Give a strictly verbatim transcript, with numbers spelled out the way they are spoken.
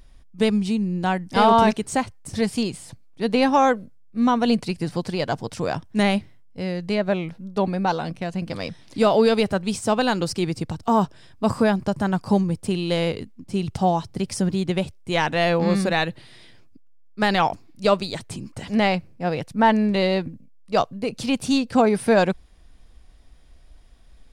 vem gynnar det ja, och på vilket sätt? Precis. Det har man väl inte riktigt fått reda på, tror jag. Nej. Det är väl de emellan, kan jag tänka mig. Ja, och jag vet att vissa har väl ändå skrivit typ att ah, vad skönt att den har kommit till, till Patrik som rider vettigare och mm. sådär. Men ja, jag vet inte. Nej, jag vet. Men ja, det, kritik har ju för